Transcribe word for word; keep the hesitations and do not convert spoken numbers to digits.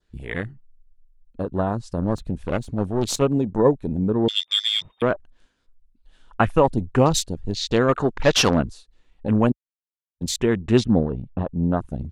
Here? At last, I must confess, my voice suddenly broke in the middle of a threat. I felt a gust of hysterical petulance and went and stared dismally at nothing.